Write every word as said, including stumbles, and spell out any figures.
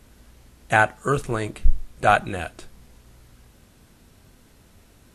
at earthlink dot net.